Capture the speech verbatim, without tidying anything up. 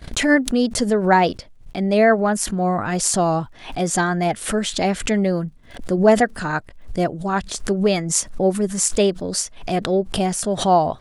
turned me to the right, and there once more I saw, as on that first afternoon, the weathercock that watched the winds over the stables at Oldcastle Hall.